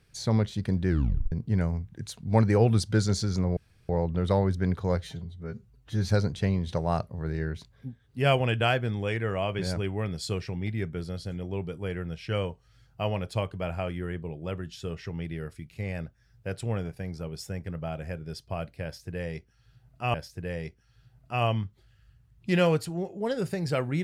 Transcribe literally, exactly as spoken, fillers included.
so much you can do. And, you know, it's one of the oldest businesses in the world. There's always been collections, but just hasn't changed a lot over the years. Yeah, I want to dive in later. Obviously, yeah. we're in the social media business, and a little bit later in the show, I want to talk about how you're able to leverage social media, or if you can. That's one of the things I was thinking about ahead of this podcast today. Uh, today, um, you know, it's w- one of the things I read